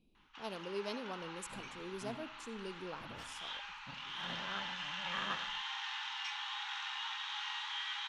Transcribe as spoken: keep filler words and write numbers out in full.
I don't believe anyone in this country was ever truly glad or sorry.